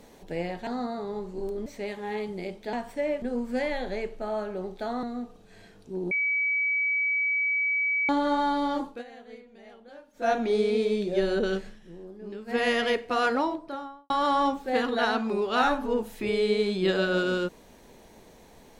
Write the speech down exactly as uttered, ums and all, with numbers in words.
Père, vous faire un état fait, nous verrez pas longtemps. Vous... Père et mère de famille, vous nous verrez pas longtemps faire l'amour à vos filles.